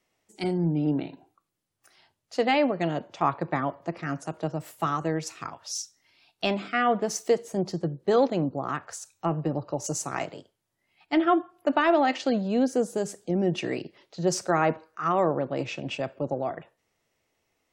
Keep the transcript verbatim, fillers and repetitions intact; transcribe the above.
and naming. Today we're going to talk about the concept of a father's house and how this fits into the building blocks of biblical society, and how the Bible actually uses this imagery to describe our relationship with the Lord.